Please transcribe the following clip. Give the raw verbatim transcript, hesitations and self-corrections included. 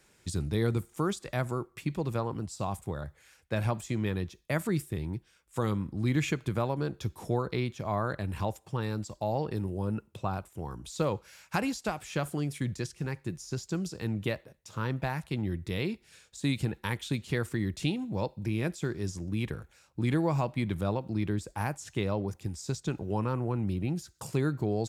They are the first ever people development software that helps you manage everything from leadership development to core H R and health plans all in one platform. So how do you stop shuffling through disconnected systems and get time back in your day so you can actually care for your team? Well, the answer is Leader. Leader will help you develop leaders at scale with consistent one-on-one meetings, clear goals,